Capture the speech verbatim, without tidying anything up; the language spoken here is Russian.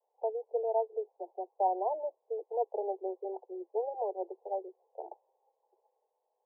представители различных национальностей, но принадлежим к единому роду человеческому.